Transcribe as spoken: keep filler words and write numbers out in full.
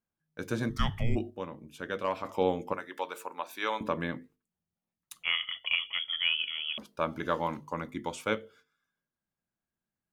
Este sentido, okay. tú, bueno, sé que trabajas con, con equipos de formación, también está implicado con, con equipos F E P.